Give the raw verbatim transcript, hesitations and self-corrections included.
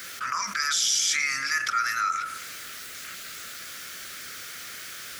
No, que es sin letra ni nada.